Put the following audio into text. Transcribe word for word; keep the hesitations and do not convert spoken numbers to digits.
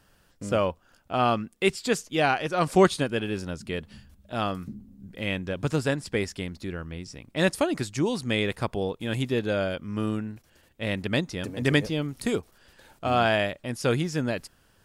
Mm. So um, it's just yeah, it's unfortunate that it isn't as good. Um, and uh, but those End Space games, dude, are amazing. And it's funny because Jules made a couple. You know, he did uh, Moon and Dementium, Dementium and Dementium yeah. two. Uh, and so he's in that.